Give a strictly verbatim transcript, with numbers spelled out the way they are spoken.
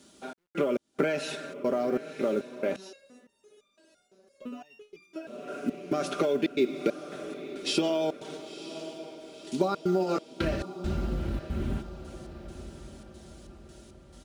Control press for our control press. Must go deep. So one more press.